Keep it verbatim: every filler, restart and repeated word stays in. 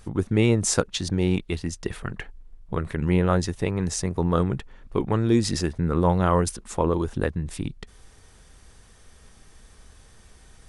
But with me and such as me, it is different. One can realize a thing in a single moment, but one loses it in the long hours that follow with leaden feet.